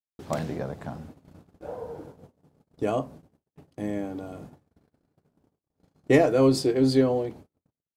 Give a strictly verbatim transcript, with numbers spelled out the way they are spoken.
playing together come. Yeah, and uh, yeah, that was it was the only